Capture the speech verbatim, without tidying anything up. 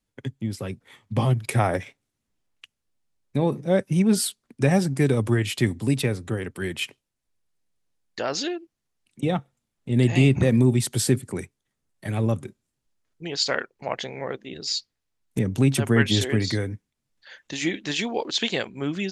He was like Bankai. No, uh, he was. That has a good abridged too. Bleach has a great abridged. Does it? Yeah, and they did Dang. that movie specifically, and I loved it. I need to start watching more of these Yeah, Bleach abridged abridged is pretty series. good. Did you did you wa- speaking of movies,